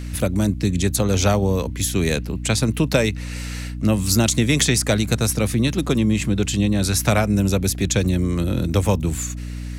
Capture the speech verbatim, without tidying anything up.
fragmenty, gdzie co leżało, opisuje. Czasem tutaj no, w znacznie większej skali katastrofy nie tylko nie mieliśmy do czynienia ze starannym zabezpieczeniem dowodów